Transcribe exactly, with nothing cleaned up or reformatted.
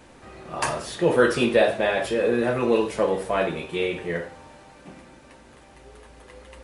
Uh, let's go for a team deathmatch. Uh, having a little trouble finding a game here.